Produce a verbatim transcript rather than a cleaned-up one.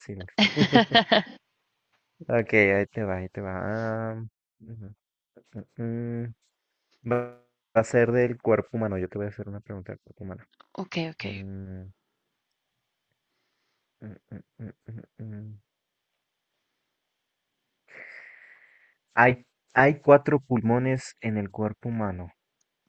Sí. Ok, ahí te va, ahí te va. Ah, ujú, mm, mm, va a ser del cuerpo humano. Yo te voy a hacer una pregunta del cuerpo humano. Ok, ok. Mm, mm, mm, mm, mm, mm. Hay, hay cuatro pulmones en el cuerpo humano.